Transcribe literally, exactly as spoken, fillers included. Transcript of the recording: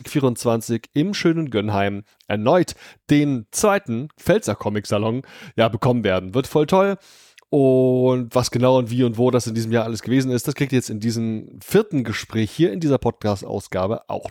vierundzwanzig im schönen Gönnheim erneut den zweiten Pfälzer Comic-Salon ja, bekommen werden. Wird voll toll. Und was genau und wie und wo das in diesem Jahr alles gewesen ist, das kriegt ihr jetzt in diesem vierten Gespräch hier in dieser Podcast-Ausgabe auch